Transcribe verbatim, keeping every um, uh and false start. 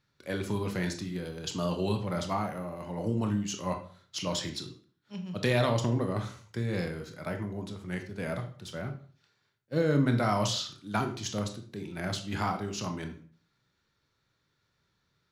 alle fodboldfans, de øh, smadrer hovedet på deres vej og holder romerlys og slås hele tiden. Mm-hmm. Og det er der også nogen, der gør. Det er der ikke nogen grund til at fornægte. Det er der, desværre. Øh, men der er også langt de største delen af os. Vi har det jo som en